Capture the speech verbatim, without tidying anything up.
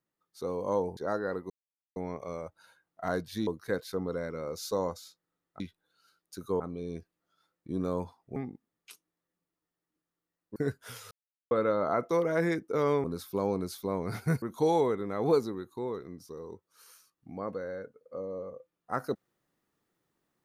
So, oh, I gotta go on uh, I G or catch some of that uh, sauce to go. I mean, you know, but uh, I thought I hit um, when it's flowing, it's flowing. Record, and I wasn't recording, so my bad. Uh, I could.